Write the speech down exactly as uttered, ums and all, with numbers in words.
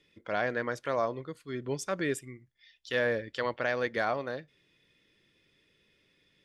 praia, né? Mas pra lá eu nunca fui. Bom saber, assim, que é, que é uma praia legal, né?